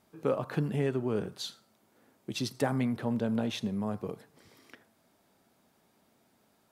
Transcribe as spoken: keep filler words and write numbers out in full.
but I couldn't hear the words, which is damning condemnation in my book.